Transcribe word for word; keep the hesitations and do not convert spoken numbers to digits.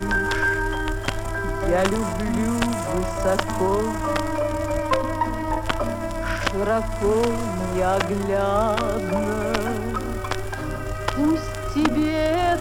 Я люблю высоко, широко, неоглядно. Пусть тебе